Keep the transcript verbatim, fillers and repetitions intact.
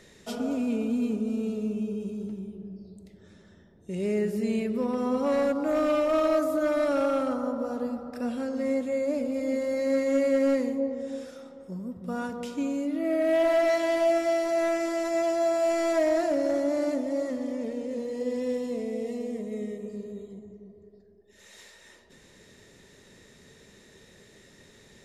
এ জীবন যাবার কালে রে ও পাখি রে